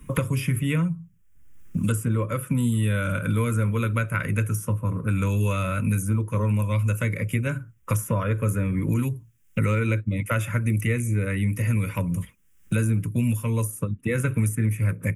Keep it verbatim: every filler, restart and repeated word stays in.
كنت اخش فيها. بس اللي وقفني آه، اللي هو زي ما بقول لك بقى تعقيدات السفر، اللي هو نزلوا قرار مره واحده فجاه كده كالصاعقه زي ما بيقولوا. اللي هو يقول لك ما ينفعش حد امتياز آه، يمتحن ويحضر، لازم تكون مخلص امتيازك ومستلم شهادتك.